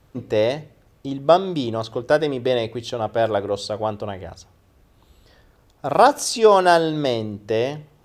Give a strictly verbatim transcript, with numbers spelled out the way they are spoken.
il bambino, ascoltatemi bene, qui c'è una perla grossa quanto una casa, razionalmente